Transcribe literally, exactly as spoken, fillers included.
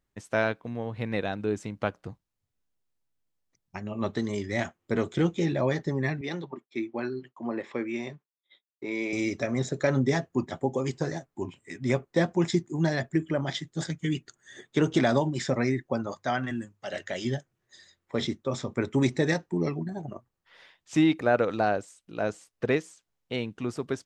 está como generando ese impacto. Ah, no, no tenía idea, pero creo que la voy a terminar viendo porque igual como le fue bien. Eh, también sacaron Deadpool, tampoco he visto Deadpool. Eh, Dead- Deadpool sí es una de las películas más chistosas que he visto. Creo que la dos me hizo reír cuando estaban en el paracaídas, fue chistoso. ¿Pero tú viste Deadpool alguna o no? Sí, claro, las, las tres, e incluso pues